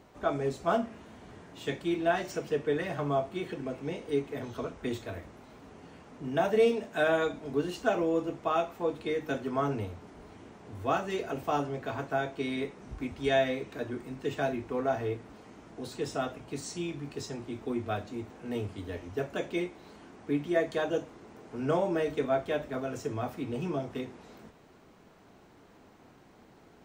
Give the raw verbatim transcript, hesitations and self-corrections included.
का मेज़बान शकील नाइक। सबसे पहले हम आपकी खिदमत में एक अहम खबर पेश करें। नादरीन, गुज़िश्ता रोज़ पाक फ़ौज के तर्जमान ने वाज़ेह अल्फाज में कहा था कि पी टी आई का जो इंतशारी टोला है उसके साथ किसी भी किस्म की कोई बातचीत नहीं की जाएगी जब तक कि पी टी आई क़यादत नौ मई के वाक़यात के हवाले से माफ़ी नहीं मांगते